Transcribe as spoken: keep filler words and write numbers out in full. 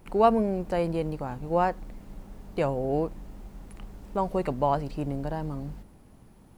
กูว่ามึงใจเย็นดีกว่ากูว่าเดี๋ยวลองคุยกับบอสอีกทีนึงก็ได้มั้ง